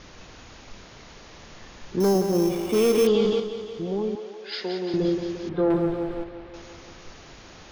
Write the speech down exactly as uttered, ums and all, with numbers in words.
Новые серии «Мой шумный дом».